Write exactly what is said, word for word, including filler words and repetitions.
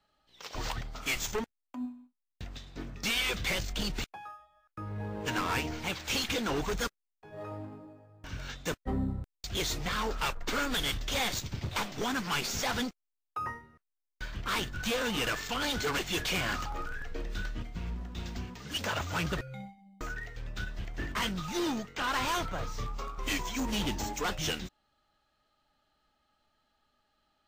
It's from Dear Pesky P and I have taken over the The is now a permanent guest at one of my seven. I dare you to find her if you can. We gotta find the and you gotta help us. If you need instructions,